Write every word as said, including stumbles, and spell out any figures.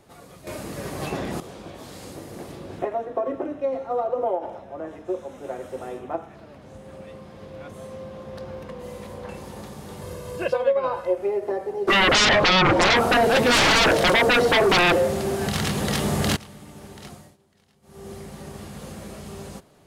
そしてトリプル K アワードも同じく贈られてまいります。それでは エフエスひゃくにじゅうご のサポートションです。